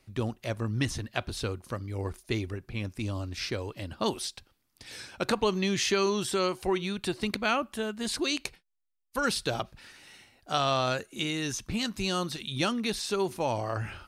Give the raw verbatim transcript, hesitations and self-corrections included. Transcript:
don't ever miss an episode from your favorite Pantheon show and host. A couple of new shows uh, for you to think about uh, this week. First up uh, is Pantheon's youngest so far,